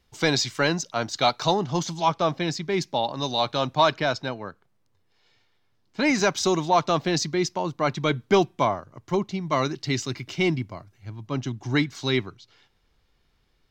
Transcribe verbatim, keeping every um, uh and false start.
Fantasy friends, I'm Scott Cullen, host of Locked On Fantasy Baseball on the Locked On Podcast Network. Today's episode of Locked On Fantasy Baseball is brought to you by Built Bar, a protein bar that tastes like a candy bar. They have a bunch of great flavors.